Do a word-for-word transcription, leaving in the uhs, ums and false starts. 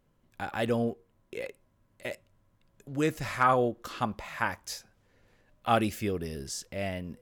I don't, with how compact Audi Field is, and